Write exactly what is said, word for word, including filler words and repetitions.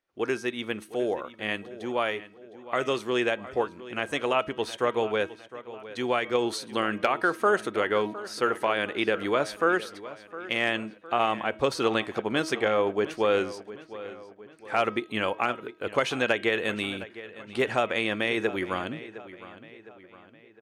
What is it even for? And do I, are those really that important? And I think a lot of people struggle with, do I go learn Docker first, or do I go certify on A W S first? And um, I posted a link a couple minutes ago, which was how to be, you know, I'm, a question that I get in the GitHub A M A that we run